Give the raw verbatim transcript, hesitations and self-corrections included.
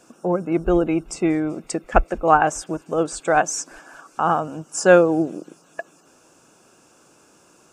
or the ability to, to cut the glass with low stress. Um, so